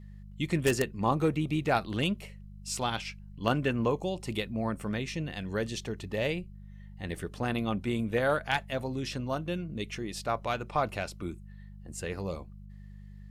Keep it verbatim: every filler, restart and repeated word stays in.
You can visit mongodb.link slash London Local to get more information and register today. And if you're planning on being there at Evolution London, make sure you stop by the podcast booth and say hello.